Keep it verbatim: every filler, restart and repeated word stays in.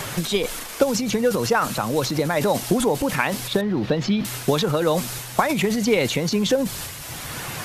制。洞悉全球走向，掌握世界脉动，无所不谈，深入分析。我是何荣，寰宇全世界全新升。